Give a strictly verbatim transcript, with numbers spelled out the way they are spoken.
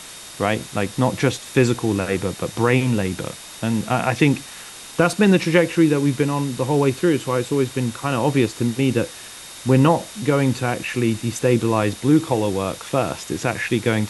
right? Like not just physical labor, but brain labor. And I, I think that's been the trajectory that we've been on the whole way through. It's why it's always been kind of obvious to me that we're not going to actually destabilize blue collar work first. It's actually going